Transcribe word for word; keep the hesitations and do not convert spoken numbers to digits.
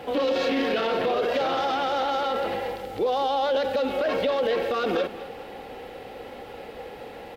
Aussi l'avocat, voilà comme faisions les femmes.